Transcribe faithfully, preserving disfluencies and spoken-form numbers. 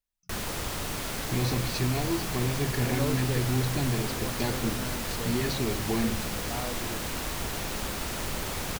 Los aficionados parece que realmente gustan del espectáculo, y eso es bueno.